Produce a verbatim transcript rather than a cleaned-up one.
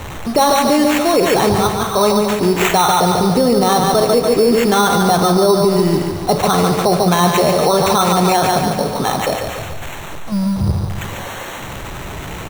Got this voice, I'm not going to stop them from doing that, but it is not and never will be Italian folk magic or Italian American folk magic.